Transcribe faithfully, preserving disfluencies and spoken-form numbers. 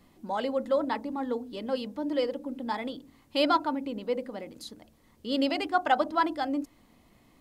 మాలీవుడ్లో నటిమణులు ఎన్నో ఇబ్బందులు ఎదుర్కొంటున్నారని హేమా కమిటీ నివేదిక వెల్లడించింది. ఈ నివేదిక ప్రభుత్వానికి అందించి